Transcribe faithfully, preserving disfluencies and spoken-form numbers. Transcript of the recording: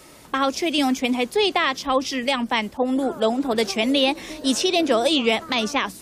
八号确定用全台最大超市量贩通路龙头的全联，以七点九二亿元买下